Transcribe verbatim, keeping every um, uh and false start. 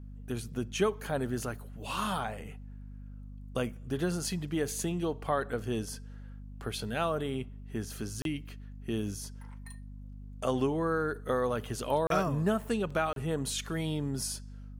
there's the joke kind of is like, why? Like, there doesn't seem to be a single part of his personality, his physique, his allure, or like his aura. Oh. Nothing about him screams